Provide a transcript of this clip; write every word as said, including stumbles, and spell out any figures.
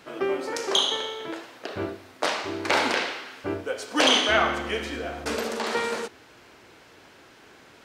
That springy bounce gives you that.